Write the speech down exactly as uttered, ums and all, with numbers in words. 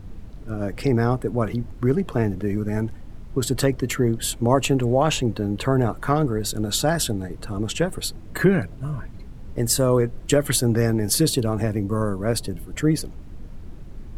uh, it came out that what he really planned to do then was to take the troops, march into Washington, turn out Congress, and assassinate Thomas Jefferson. Good night. And so it, Jefferson then insisted on having Burr arrested for treason.